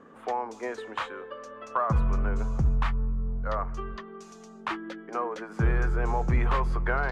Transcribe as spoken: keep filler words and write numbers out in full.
Perform against me shit. Prosper, nigga. Yeah. You know what this is, M O B Hustle Gang.